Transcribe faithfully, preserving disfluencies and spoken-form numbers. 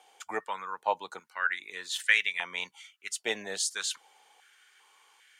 grip on the Republican Party is fading. I mean, it's been this this